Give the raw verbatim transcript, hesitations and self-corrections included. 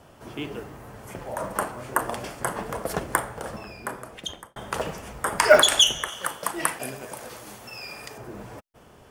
Cheater.